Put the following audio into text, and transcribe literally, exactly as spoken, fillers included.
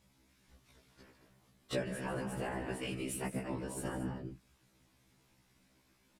Jonas Hallenstad was Amy's second oldest son.